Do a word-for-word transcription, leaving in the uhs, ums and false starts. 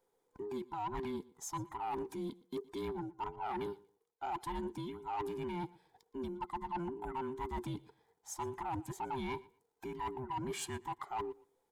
दीपावली संक्रांति इत्येवं पर्वाणि आचरन्ति। युगादिदिने निम्बकदलं गुडं ददति। संक्रान्तिसमये तिलगुडमिश्रितखाद्यं